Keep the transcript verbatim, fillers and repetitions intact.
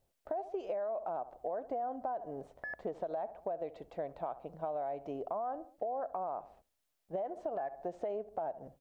Press the arrow up or down buttons to select whether to turn Talking Caller I D on or off. Then select the Save button.